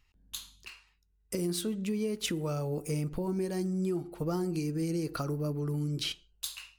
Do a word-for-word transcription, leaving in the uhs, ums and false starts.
Ensujju y'ekiwaawo empoomera nnyo kubanga ebeera ekaluba bulungi.